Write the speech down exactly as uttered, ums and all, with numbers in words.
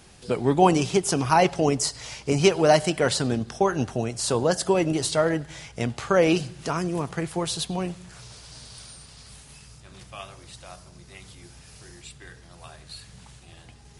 But we're going to hit some high points and hit what I think are some important points. So let's go ahead and get started and pray. Don, you want to pray for us this morning?